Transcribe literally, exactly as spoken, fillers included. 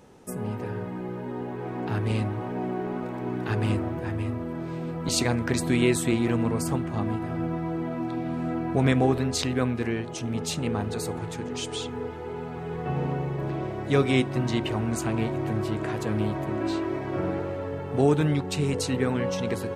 아멘, 아멘, 아멘. 이 시간 그리스도 예수의 이름으로 선포합니다. 몸의 모든 질병들을 주님이 친히 만져서 고쳐주십시오. 여기에 있든지 병상에 있든지 가정에 있든지 모든 육체의 질병을 주님께서